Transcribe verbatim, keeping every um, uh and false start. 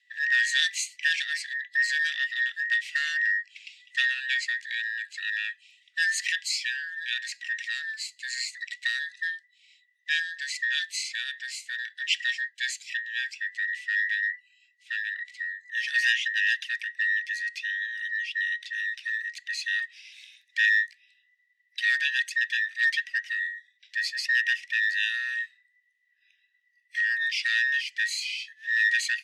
Es ist jetzt durchaus die Sinne auch alle hinterfragen, wenn man das halt eben mit einer Inskription ja, des Programms dieses Oktanten in das Netz, ja, das dann entsprechend diskriminiert wird dann von den, von den Oktanten. Ich, also ich überlege gerade, ob man mit dieser Theorie eigentlich mehr erklären kann als bisher, denn gerade jetzt mit dem Antiprogramm, das ist mir doch dann sehr augenscheinlich, dass man das auch